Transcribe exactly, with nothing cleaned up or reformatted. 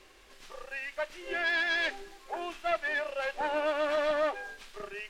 Brigadier, vous avez raison.